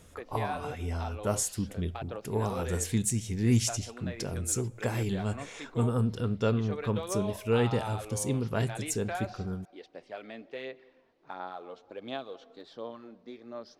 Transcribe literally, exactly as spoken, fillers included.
Oh ja, das tut mir gut. Oh, das fühlt sich richtig gut an. So geil. Und, und, und dann kommt so eine Freude auf, das immer weiterzuentwickeln. A los premiados que son dignos